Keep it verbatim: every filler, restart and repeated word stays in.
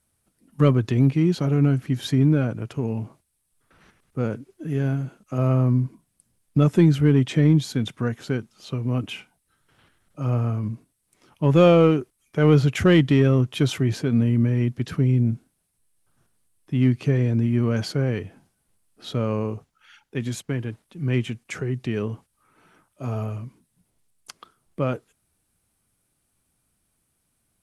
rubber dinghies. I don't know if you've seen that at all, but yeah, um, nothing's really changed since Brexit so much. Um, although there was a trade deal just recently made between the U K and the U S A, so they just made a major trade deal. Um, but